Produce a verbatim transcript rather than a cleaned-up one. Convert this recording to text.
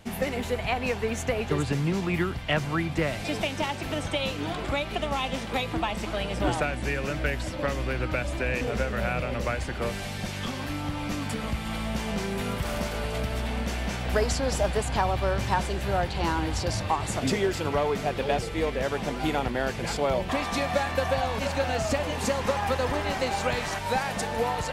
Finish in any of these stages. There was a new leader every day. Just fantastic for the state, great for the riders, great for bicycling as well. Besides the Olympics, probably the best day I've ever had on a bicycle. Racers of this caliber passing through our town is just awesome. Two years in a row, we've had the best field to ever compete on American soil. Christian Vande Velde is going to set himself up for the win in this race. That was